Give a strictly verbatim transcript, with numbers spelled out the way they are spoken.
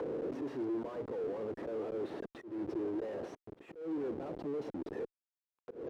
This is Michael, one of the co-hosts of Too Deep to the Nest. The show you're about to listen to